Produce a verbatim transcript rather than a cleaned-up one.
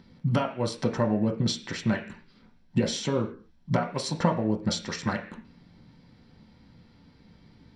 That was the trouble with Mister Snake. Yes, sir, that was the trouble with Mister Snake.